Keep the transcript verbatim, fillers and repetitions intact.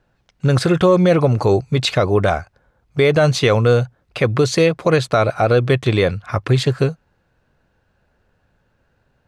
नोंसोरथ' मेरगमखौ मिथिखागौदा, बे दानसेयावनो खेबबोसे फरेष्टार आरो बेटेलियन हाबफैसोखो?